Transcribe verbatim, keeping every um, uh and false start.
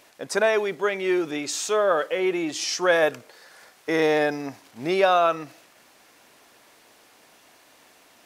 And today we bring you the Suhr eighties Shred in neon